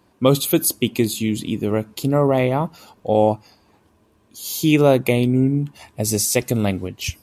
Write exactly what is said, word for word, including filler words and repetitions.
Most of its speakers use either a Kinaray or Hiligaynon as a second language.